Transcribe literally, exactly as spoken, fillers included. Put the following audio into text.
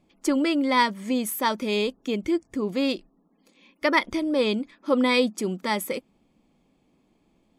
Chúng mình là Vì sao thế, kiến thức thú vị. Các bạn thân mến, hôm nay chúng ta sẽ